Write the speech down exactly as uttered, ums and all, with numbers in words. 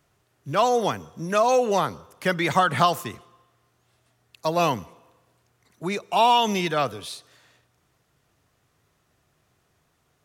No one, no one can be heart healthy alone. We all need others.